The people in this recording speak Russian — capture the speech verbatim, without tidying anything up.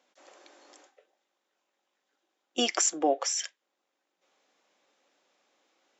икс бокс